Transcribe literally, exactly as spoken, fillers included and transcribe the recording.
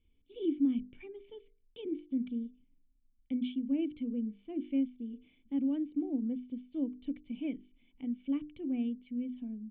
Leave my premises instantly!" And she waved her wings so fiercely that once more Mister Stork took to his and flapped away to his home.